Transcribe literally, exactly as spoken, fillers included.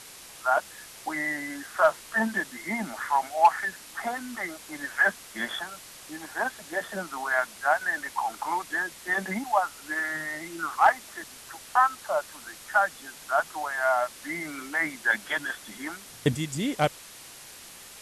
that we suspended him from office pending investigations. Investigations were done and concluded, and he was uh, invited to answer to the charges that were being laid against him. Did he